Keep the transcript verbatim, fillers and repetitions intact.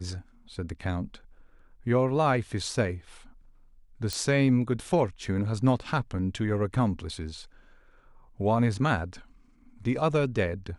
said the Count. "Your life is safe. The same good fortune has not happened to your accomplices. One is mad, the other dead.